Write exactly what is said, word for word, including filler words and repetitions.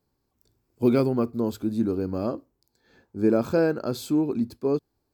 Regardons maintenant ce que dit le Réma. Velachen asur litpos